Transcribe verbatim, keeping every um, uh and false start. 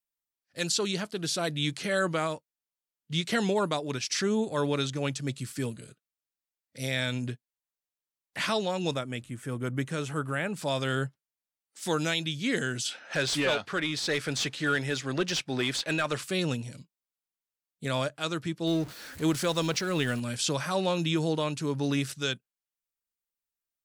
And so you have to decide, do you care about, do you care more about what is true or what is going to make you feel good? And how long will that make you feel good? Because her grandfather for ninety years has yeah. felt pretty safe and secure in his religious beliefs, and now they're failing him. You know, other people, it would fail them much earlier in life. So how long do you hold on to a belief that